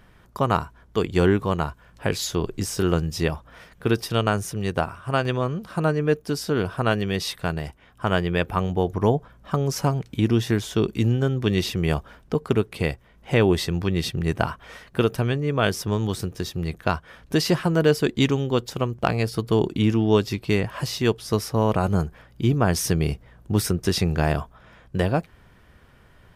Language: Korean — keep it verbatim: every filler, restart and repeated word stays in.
거나 또 열거나 할 수 있을런지요? 그렇지는 않습니다. 하나님은 하나님의 뜻을 하나님의 시간에 하나님의 방법으로 항상 이루실 수 있는 분이시며 또 그렇게 해오신 분이십니다. 그렇다면 이 말씀은 무슨 뜻입니까? 뜻이 하늘에서 이룬 것처럼 땅에서도 이루어지게 하시옵소서라는 이 말씀이 무슨 뜻인가요? 내가